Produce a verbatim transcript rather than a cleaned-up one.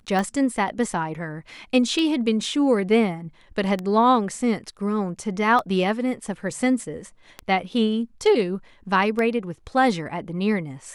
Justin sat beside her, and she had been sure then, but had long since grown to doubt the evidence of her senses, that he, too, vibrated with pleasure at the nearness.